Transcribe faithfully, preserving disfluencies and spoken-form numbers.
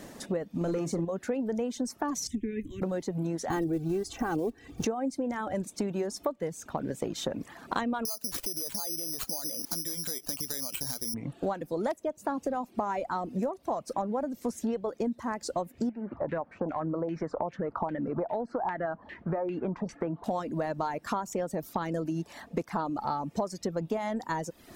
With Malaysian Motoring, the nation's fastest-growing automotive news and reviews channel, joins me now in the studios for this conversation. Aiman, welcome to the studios. How are you doing this morning? I'm doing great. Thank you very much for having me. Wonderful. Let's get started off by um, your thoughts on what are the foreseeable impacts of E V adoption on Malaysia's auto economy. We're also at a very interesting point whereby car sales have finally become um, positive again as